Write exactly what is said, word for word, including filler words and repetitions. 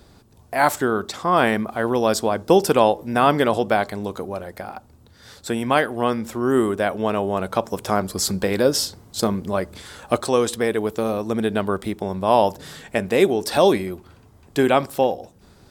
After time, I realized, well, I built it all. Now I'm going to hold back and look at what I got. So you might run through that one oh one a couple of times with some betas, some like a closed beta with a limited number of people involved, and they will tell you, dude, I'm full.